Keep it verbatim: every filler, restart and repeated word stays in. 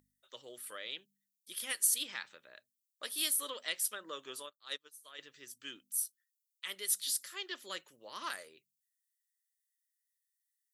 the whole frame, you can't see half of it. Like, he has little X-Men logos on either side of his boots. And it's just kind of like, why?